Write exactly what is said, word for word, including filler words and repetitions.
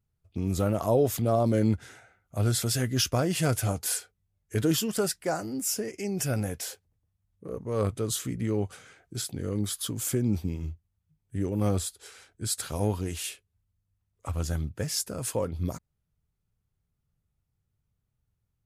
seine Aufnahmen, alles, was er gespeichert hat. Er durchsucht das ganze Internet. Aber das Video ist nirgends zu finden. Jonas ist traurig. Aber sein bester Freund Max